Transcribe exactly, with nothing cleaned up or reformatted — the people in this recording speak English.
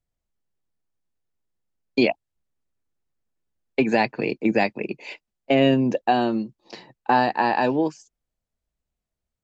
Yeah, exactly, exactly. And um, I, I, I will.